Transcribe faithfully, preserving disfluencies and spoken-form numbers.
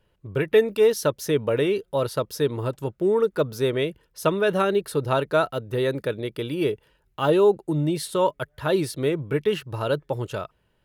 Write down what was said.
Britain के सबसे बड़े और सबसे महत्वपूर्ण कब्ज़े में संवैधानिक सुधार का अध्ययन करने के लिए आयोग उन्नीस सौ अट्ठाईस में ब्रिटिश भारत पहुँचा।